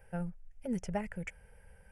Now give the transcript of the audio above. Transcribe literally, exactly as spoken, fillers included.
in the tobacco trade.